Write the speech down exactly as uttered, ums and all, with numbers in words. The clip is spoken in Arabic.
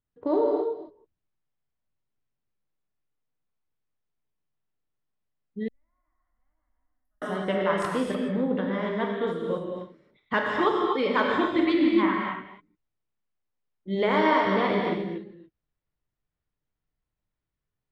को هتعمل على الصدر غموض هتظبط. هتحطي هتحطي منها. لا لا انت